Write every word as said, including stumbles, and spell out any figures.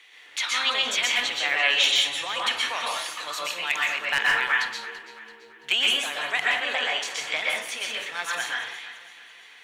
Tiny temperature variations right across the cosmic microwave background. These directly relate to the density of the plasma